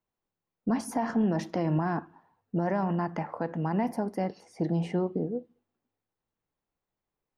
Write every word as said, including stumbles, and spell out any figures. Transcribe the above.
Маш сайхан морьтой юм аа. Морой унаад авахад манай цог зайл сэргэн шүү гэв.